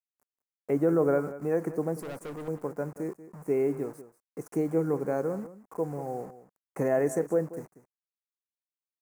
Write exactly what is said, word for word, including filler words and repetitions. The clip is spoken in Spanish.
ellos lograron, mira que tú mencionaste algo muy importante de ellos, es que ellos lograron como crear ese puente.